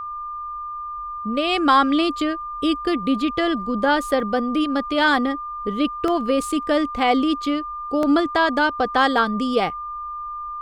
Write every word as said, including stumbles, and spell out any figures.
नेह् मामलें च, इक डिजिटल गुदा सरबंधी मतेआन रिक्टोवेसिकल थैली च कोमलता दा पता लांदी ऐ।